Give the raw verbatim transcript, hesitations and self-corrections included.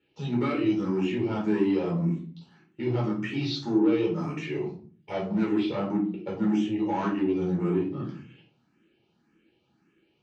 The thing about you, though, is you have a um, you have a peaceful way about you. I've never, I would, I've never seen you argue with anybody. Huh.